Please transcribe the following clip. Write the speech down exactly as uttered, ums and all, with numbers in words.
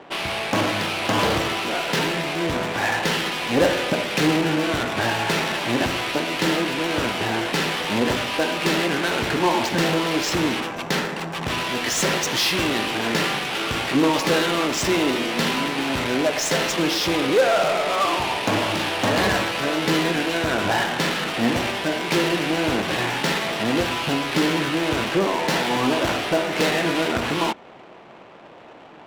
Come on, stand on the scene like a sex machine. Come on, stand on the scene like a sex machine. Yeah. And up and getting up, and up and getting up, and up and getting up. Come on, up and getting up. Come on.